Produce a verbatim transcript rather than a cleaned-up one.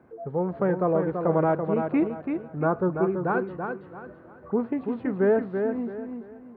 Vamos enfrentar logo esse camaradinho aqui, na tranquilidade. Quando a gente tivesse